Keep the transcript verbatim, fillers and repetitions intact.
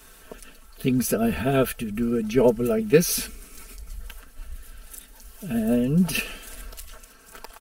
things I have to do a job like this. And